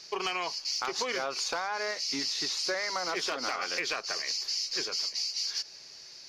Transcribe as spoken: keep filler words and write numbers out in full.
tornano a e poi... scalzare il sistema nazionale. Esattamente, esattamente, esattamente.